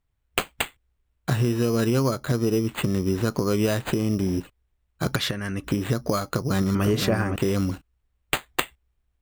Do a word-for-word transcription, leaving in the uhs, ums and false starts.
Ah'eizooba ry'orwakabiri ebicu nibiija kuba byakyendire akashana nikiija kwaka bwanyima y'eshaaha nk'emwe.